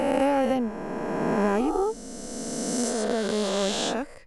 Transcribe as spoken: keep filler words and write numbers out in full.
then